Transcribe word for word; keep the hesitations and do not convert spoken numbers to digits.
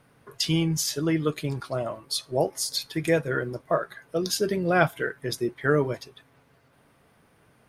Teen silly-looking clowns waltzed together in the park, eliciting laughter as they pirouetted.